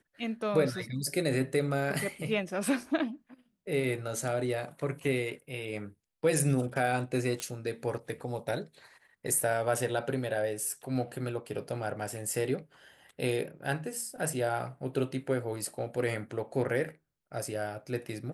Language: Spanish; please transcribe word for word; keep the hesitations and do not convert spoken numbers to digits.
Bueno, Entonces, digamos que en ese tema ¿tú qué piensas? eh, no sabría, porque eh, pues nunca antes he hecho un deporte como tal. Esta va a ser la primera vez como que me lo quiero tomar más en serio. Eh, antes hacía otro tipo de hobbies, como por ejemplo correr, hacía atletismo.